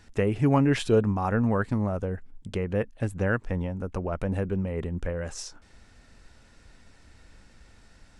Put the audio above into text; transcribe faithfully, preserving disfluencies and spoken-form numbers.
They who understood modern work in leather gave it as their opinion that the weapon had been made in Paris.